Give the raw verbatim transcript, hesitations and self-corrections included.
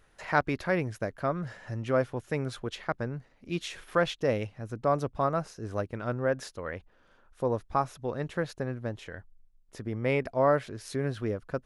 Happy tidings that come, and joyful things which happen, each fresh day as it dawns upon us is like an unread story, full of possible interest and adventure, to be made ours as soon as we have cut